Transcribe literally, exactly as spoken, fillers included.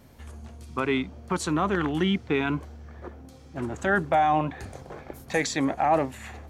but he puts another leap in, and the third bound takes him out of